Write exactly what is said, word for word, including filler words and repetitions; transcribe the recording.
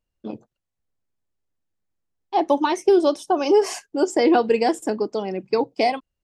É, por mais que os outros também não, não sejam a obrigação que eu tô lendo, é porque eu quero